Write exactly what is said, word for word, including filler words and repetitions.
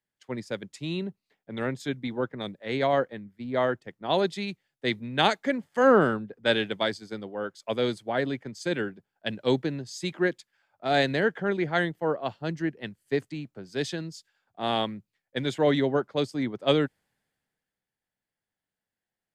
twenty seventeen, and they're understood to be working on A R and V R technology. They've not confirmed that a device is in the works, although it's widely considered an open secret. Uh, and they're currently hiring for one hundred fifty positions. Um, in this role, you'll work closely with other